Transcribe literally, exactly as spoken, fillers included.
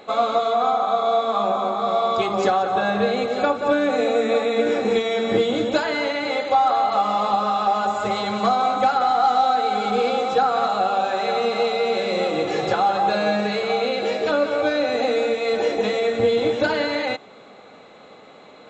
कि चादर कफन भी तैबा से मंगाई जाए, चादर कफन भी तैबा